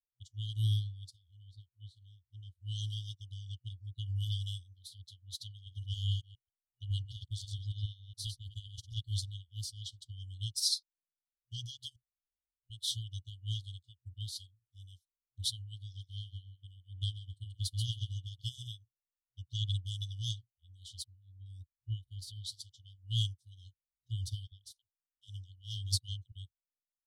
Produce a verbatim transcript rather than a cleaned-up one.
It's reading, it's music, recently, and if we only let the data people can rely on it and just start to stimulate the video, the main purpose is it's just like it's flickers in an isolation to you. And it's, they need to make sure that they're really going to keep producing. And if for some reason they go, you know, you're maybe because this video they go back in, that they're going to abandon the wheel. And that's just really, really, really serious and such a big win for the, the entire lifespan. And in the way, this man could be